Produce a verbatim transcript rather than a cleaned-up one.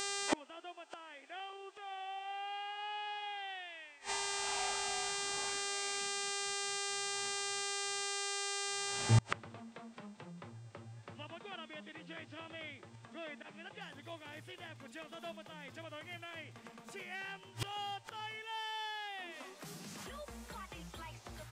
Của giao thông vận tải đâu rồi? Và món quà đặc biệt từ đi jay Tommy gửi tặng đến tất cả những cô gái xinh đẹp của trường giao thông vận tải trong buổi tối ngày hôm nay. Chị em giơ tay lên.